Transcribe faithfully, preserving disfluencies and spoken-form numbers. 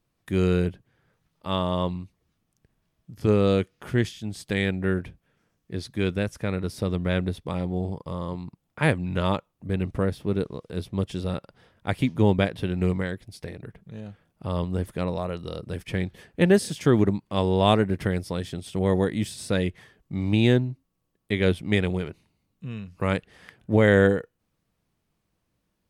good. Um, the Christian Standard is good. That's kind of the Southern Baptist Bible. Um, I have not been impressed with it as much as I. I keep going back to the New American Standard. Yeah. Um, they've got a lot of the they've changed, and this is true with a, a lot of the translations. To where where it used to say men, it goes men and women, mm. right? Where